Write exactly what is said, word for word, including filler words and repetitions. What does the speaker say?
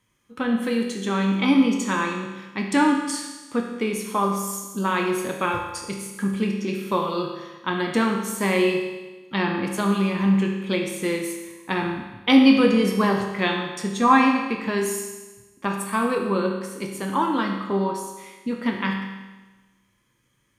Open for you to join anytime. I don't put these false lies about it's completely full, and I don't say um, it's only a hundred places. Um, anybody is welcome to join because that's how it works. It's an online course. You can act